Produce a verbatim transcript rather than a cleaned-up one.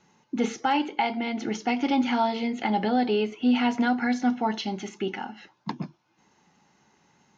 Despite Edmund's respected intelligence and abilities, he has no personal fortune to speak of.